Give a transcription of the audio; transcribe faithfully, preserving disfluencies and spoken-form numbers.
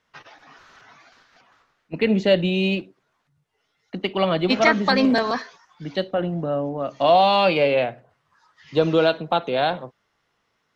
Mungkin bisa diketik ulang aja. Di chat paling bawah. Di chat paling bawah. Oh iya ya. Jam dua lewat empat ya.